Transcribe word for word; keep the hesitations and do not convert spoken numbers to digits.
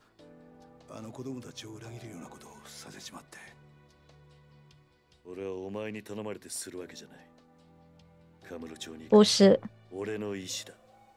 あの子供たちを裏切るようなことをさせちまって。俺はお前に頼まれてするわけじゃない。カムロ町に俺の意志だ。